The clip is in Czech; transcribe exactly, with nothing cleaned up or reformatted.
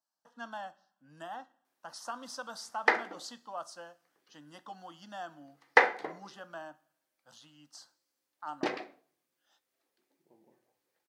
řekneme ne, tak sami sebe stavíme do situace, že někomu jinému můžeme říct ano.